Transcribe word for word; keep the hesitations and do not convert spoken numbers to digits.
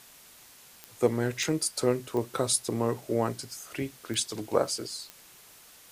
The merchant turned to a customer who wanted three crystal glasses.